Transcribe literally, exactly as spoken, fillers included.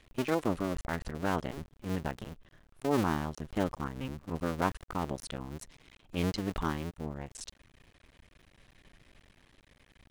He drove over with Arthur Weldon, in the buggy, four miles of hill climbing over rough cobblestones into the pine forest.